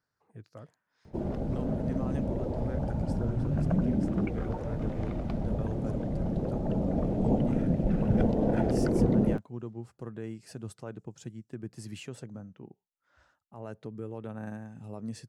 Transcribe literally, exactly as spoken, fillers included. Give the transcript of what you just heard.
Je to tak? No, minimálně podle toho, jak taky sledují statistiky developerů, tak to tam hodně sice na nějakou dobu v prodejích se dostaly do popředí ty byty z vyššího segmentu, ale to bylo dané hlavně